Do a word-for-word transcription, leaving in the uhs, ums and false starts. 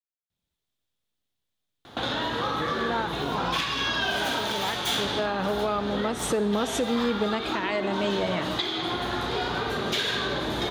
لا بالعكس، ده هو ممثل مصري بنجحة عالمية يعني.